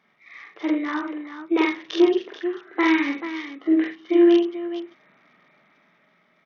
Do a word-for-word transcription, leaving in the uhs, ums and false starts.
The love, love that keeps man, man pursuing, doing.